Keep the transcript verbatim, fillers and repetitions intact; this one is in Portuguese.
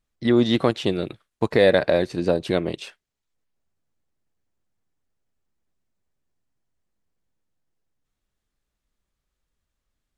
E o de contínuo? Porque era, era utilizado antigamente.